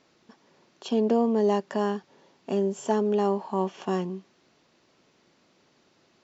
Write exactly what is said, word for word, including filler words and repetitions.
Chendol Melaka and SAM Lau Hor Fun